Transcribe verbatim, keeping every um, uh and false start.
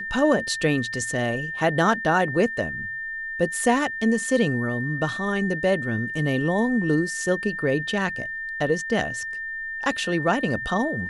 The poet, strange to say, had not died with them, but sat in the sitting room behind the bedroom in a long, loose, silky gray jacket at his desk, actually writing a poem.